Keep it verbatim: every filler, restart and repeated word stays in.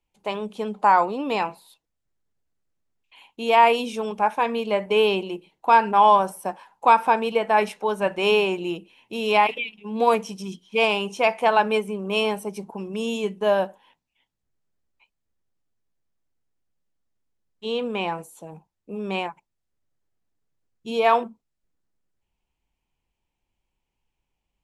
tem um quintal imenso. E aí junta a família dele com a nossa, com a família da esposa dele, e aí um monte de gente, é aquela mesa imensa de comida, imensa, imensa. E é um